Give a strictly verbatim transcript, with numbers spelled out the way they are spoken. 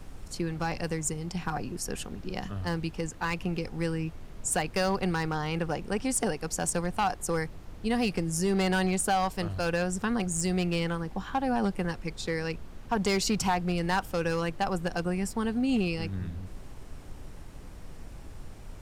to invite others into how I use social media, uh-huh. um, because I can get really psycho in my mind of like, like you say, like obsess over thoughts, or you know how you can zoom in on yourself in uh-huh. photos. If I'm like zooming in on like, well, how do I look in that picture? Like, how dare she tag me in that photo? Like that was the ugliest one of me. Like, mm-hmm.